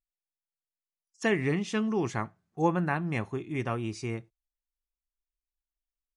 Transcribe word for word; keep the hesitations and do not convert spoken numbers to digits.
在人生路上，我们难免会遇到一些